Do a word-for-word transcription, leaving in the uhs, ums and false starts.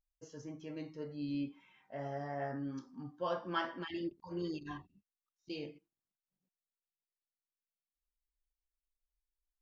questo sentimento di ehm, un po' ma- malinconia. Sì,